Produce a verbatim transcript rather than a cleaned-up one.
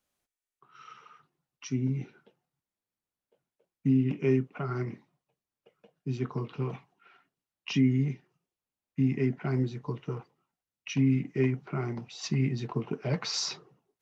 G B A prime is equal to G B A prime is equal to G A prime C is equal to X.